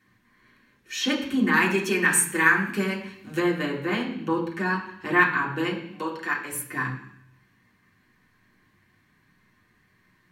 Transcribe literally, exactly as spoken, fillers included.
Všetky nájdete na stránke w w w bodka raab bodka es ka.